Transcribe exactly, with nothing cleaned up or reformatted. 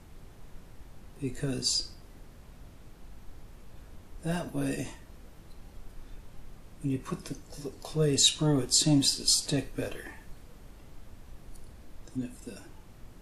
because that way when you put the clay sprue, it seems to stick better than if the